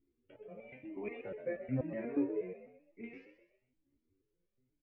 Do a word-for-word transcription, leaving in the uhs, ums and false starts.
voy a estar planeando es